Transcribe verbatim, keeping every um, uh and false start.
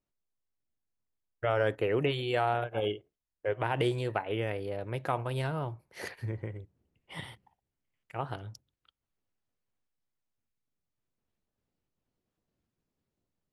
Rồi rồi kiểu đi ờ, rồi rồi ba đi như vậy rồi ờ, mấy con có nhớ không? Có hả?